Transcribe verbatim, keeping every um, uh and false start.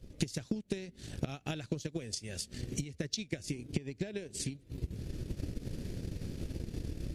que se ajuste a, a las consecuencias. Y esta chica, si, que declare... Si,